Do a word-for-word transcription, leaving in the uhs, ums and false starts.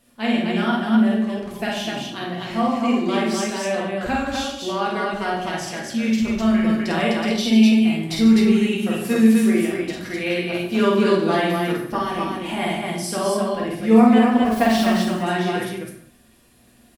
I am not a medical professional. I'm a healthy lifestyle coach, blogger, podcaster, huge proponent of diet ditching and intuitive eating for food freedom to create a feel-good life for body, head, and soul. But if your medical professional advises you to